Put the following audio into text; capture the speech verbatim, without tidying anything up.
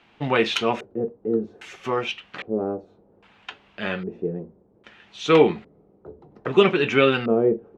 way stuff. It is first class um, machining. So I'm going to put the drill in now.